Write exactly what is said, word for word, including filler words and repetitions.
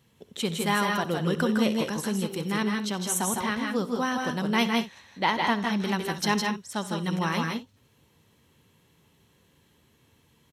Chuyển giao và đổi mới công nghệ của các doanh nghiệp Việt Nam trong sáu tháng vừa qua của năm nay đã tăng hai mươi lăm phần trăm so với năm ngoái.